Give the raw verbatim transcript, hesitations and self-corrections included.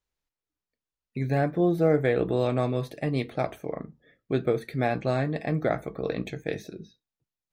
Examples are available on almost any platform, with both command line and graphical interfaces.